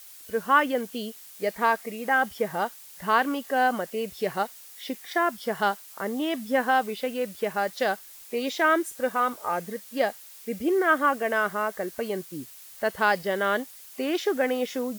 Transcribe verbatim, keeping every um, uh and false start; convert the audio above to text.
स्पृहायन्ति यथा क्रीडाभ्यः धार्मिकमतेभ्यः शिक्षाभ्यः अन्येभ्यः विषयेभ्यः च तेषां स्पृहाम् आधृत्य विभिन्नाः गणाः कल्पयन्ति तथा जनान् तेषु गणेषु